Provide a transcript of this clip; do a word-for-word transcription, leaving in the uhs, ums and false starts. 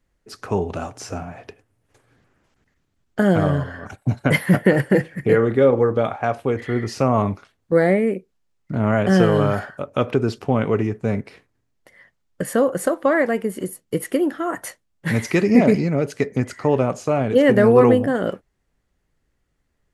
It's cold outside. Uh, Oh, here we go. We're about halfway through the song. right? All right. So, Uh, uh, up to this point, what do you think? so so far, like it's it's it's getting hot. It's getting, yeah, you know, it's get, it's cold outside. It's Yeah, getting they're a warming little, up.